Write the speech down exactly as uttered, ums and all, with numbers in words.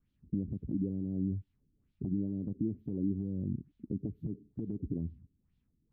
Niechaj udělá nám udělá tak ještě, že to se to dotkne.